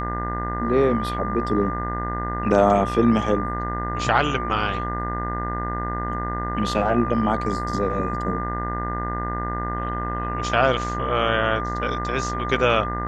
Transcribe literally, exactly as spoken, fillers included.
ليه مش حبيته ليه؟ ده فيلم حلو. مش علم معايا. مش هعلم معاك ازاي طيب؟ مش عارف، آه، يعني تحس انه كده